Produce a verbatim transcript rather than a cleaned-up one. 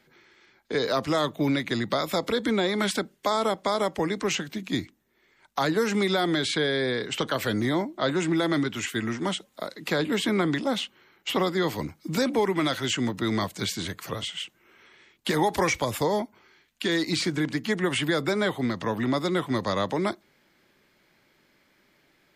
ε, απλά ακούνε κλπ. Θα πρέπει να είμαστε πάρα πάρα πολύ προσεκτικοί. Αλλιώς μιλάμε σε, στο καφενείο, αλλιώς μιλάμε με τους φίλους μας και αλλιώς είναι να μιλάς στο ραδιόφωνο. Δεν μπορούμε να χρησιμοποιούμε αυτές τις εκφράσεις. Και εγώ προσπαθώ και η συντριπτική πλειοψηφία δεν έχουμε πρόβλημα, δεν έχουμε παράπονα.